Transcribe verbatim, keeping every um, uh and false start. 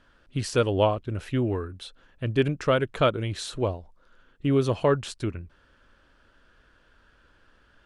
He said a lot in a few words, and didn't try to cut any swell. He was a hard student.